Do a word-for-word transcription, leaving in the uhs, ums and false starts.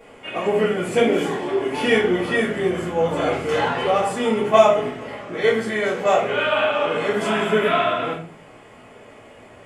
I go visit the centers with kids, with kids being this all the time. So I've seen the poverty. Every city has poverty. Every city is living.